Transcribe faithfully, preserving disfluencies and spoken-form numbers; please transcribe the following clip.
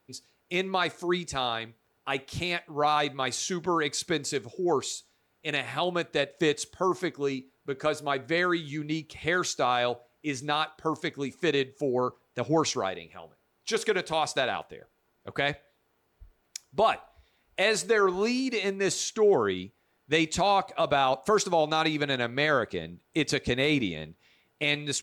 in my free time, I can't ride my super expensive horse in a helmet that fits perfectly because my very unique hairstyle is not perfectly fitted for the horse riding helmet. Just going to toss that out there, okay? But as their lead in this story, they talk about, first of all, not even an American, it's a Canadian. And this